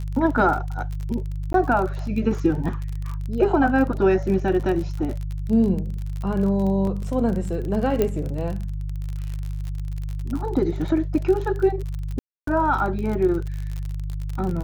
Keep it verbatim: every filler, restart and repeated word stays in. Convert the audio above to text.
なんかなんか不思議ですよね。結構長いことお休みされたりして。うん、あのー、そうなんです。長いですよね。なんででしょう。それって教職員があり得るあの